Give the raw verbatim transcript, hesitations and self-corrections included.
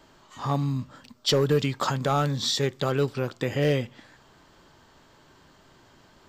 हम चौधरी खानदान से ताल्लुक़ रखते हैं।